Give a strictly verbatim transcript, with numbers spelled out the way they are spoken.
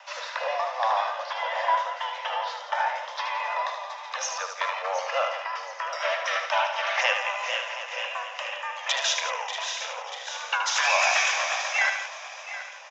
What's going on? What's going on? Feels right to you. This is just getting warmed up. Heavy, heavy, heavy, disco, disco, slide.